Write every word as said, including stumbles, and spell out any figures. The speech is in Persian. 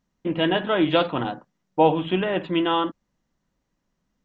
اینترنت را ایجاد کند. با حصول اطمینان